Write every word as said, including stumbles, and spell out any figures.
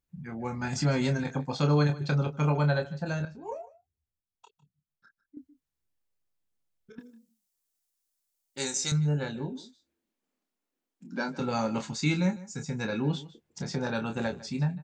Yo, weón, más encima viviendo en el campo solo, weón, escuchando a los perros, weón, a la chucha la de enciende la luz, levanto los, los fusibles, se enciende la luz, se enciende la luz de la cocina,